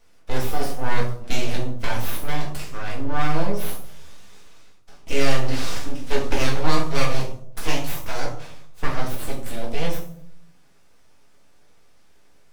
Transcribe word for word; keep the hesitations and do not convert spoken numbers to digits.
This is where the investment time was, and the bandwidth that it takes up for us to do this